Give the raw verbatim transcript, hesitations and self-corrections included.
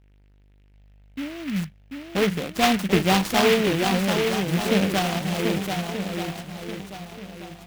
嗯，我也觉得这样子比较稍微有要稍微有现在还有这样。